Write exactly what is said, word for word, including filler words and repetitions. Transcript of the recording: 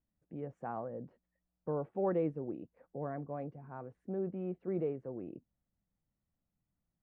be a salad for four days a week, or I'm going to have a smoothie three days a week.